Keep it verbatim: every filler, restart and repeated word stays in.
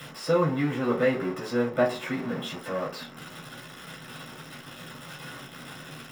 So unusual a baby deserved better treatment, she thought.